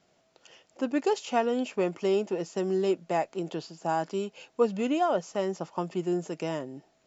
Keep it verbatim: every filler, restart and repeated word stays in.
The biggest challenge when playing to assimilate back into society was building up a sense of confidence again.